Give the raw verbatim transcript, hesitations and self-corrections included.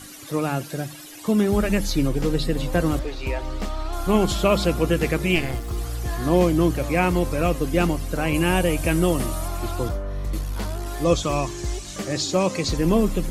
l'altra, come un ragazzino che dovesse recitare una poesia. Non so se potete capire. Noi non capiamo, però dobbiamo trainare i cannoni, rispose. Lo so, e so che siete molto